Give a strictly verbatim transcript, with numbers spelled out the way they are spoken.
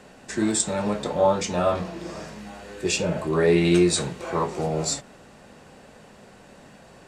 Chartreuse, and I went to orange. Now I'm fishing grays and purples.